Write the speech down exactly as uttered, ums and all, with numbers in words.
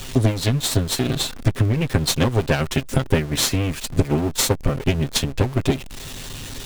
In these instances, the communicants never doubted that they received the Lord's Supper in its integrity.